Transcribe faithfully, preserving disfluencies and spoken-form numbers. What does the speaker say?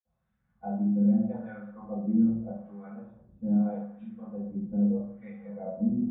A diferencia de los cocodrilos actuales, se ha hipotetizado que el atún